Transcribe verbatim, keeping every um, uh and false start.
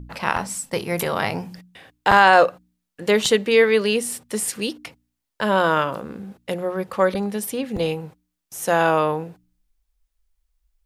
podcasts that you're doing? Uh, there should be a release this week, um, and we're recording this evening. So